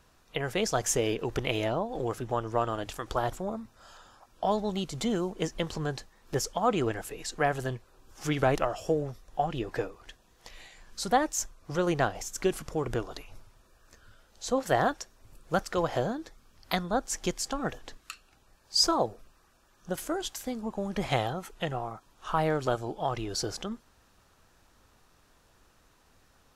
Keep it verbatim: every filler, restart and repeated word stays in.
interface, like say OpenAL, or if we want to run on a different platform, all we'll need to do is implement this audio interface rather than rewrite our whole audio code. So that's really nice. It's good for portability. So with that, let's go ahead and let's get started. So, the first thing we're going to have in our higher level audio system